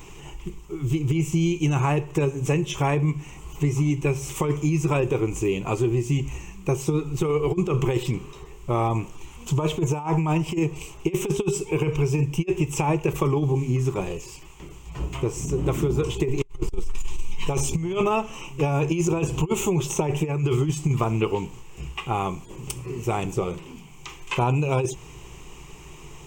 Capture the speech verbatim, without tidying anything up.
wie, wie Sie innerhalb der Sendschreiben, wie Sie das Volk Israel darin sehen, also wie Sie das so, so runterbrechen. Ähm, zum Beispiel sagen manche, Ephesus repräsentiert die Zeit der Verlobung Israels. Das, dafür steht Ephesus. Das Smyrna äh, Israels Prüfungszeit während der Wüstenwanderung äh, sein soll. Dann äh, ist